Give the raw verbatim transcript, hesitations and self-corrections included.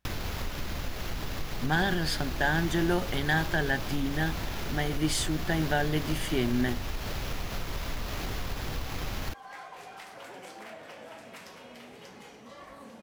Mara Sant'Angelo è nata a Latina ma è vissuta in Valle di Fiemme.